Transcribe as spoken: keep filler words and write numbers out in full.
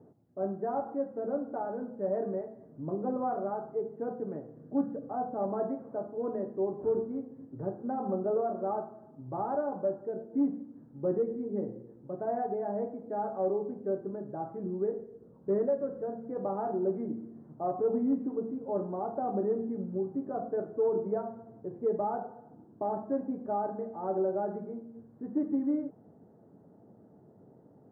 पंजाब के तरन तारण शहर में मंगलवार रात एक चर्च में कुछ असामाजिक तत्वों ने तोड़फोड़ की। घटना मंगलवार रात बारह बजकर तीस बजे की है। बताया गया है कि चार आरोपी चर्च में दाखिल हुए। पहले तो चर्च के बाहर लगी प्रभु यीशु मसीह और माता मरियम की मूर्ति का सिर तोड़ दिया। इसके बाद पास्टर की कार में आग लगा दी गई। सीसीटीवी